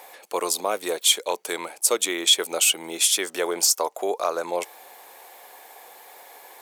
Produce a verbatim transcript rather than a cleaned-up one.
porozmawiać o tym, co dzieje się w naszym mieście, w Białymstoku, ale może